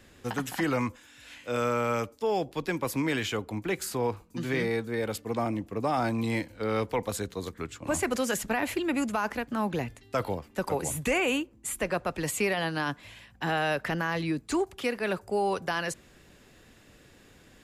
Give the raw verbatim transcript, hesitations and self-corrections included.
za ta film. Uh, to, potem pa smo imeli še v kompleksu dve, dve razprodani prodajanji, uh, pol pa se je to zaključilo. Pa se je pa to, se pravi, film je bil dvakrat na ogled. Tako, tako. tako. Zdaj ste ga pa plasirali na uh, kanal YouTube, kjer ga lahko danes